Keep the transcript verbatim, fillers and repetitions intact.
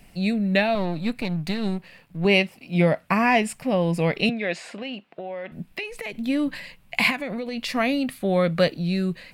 you know you can do with your eyes closed or in your sleep, or things that you haven't really trained for, but you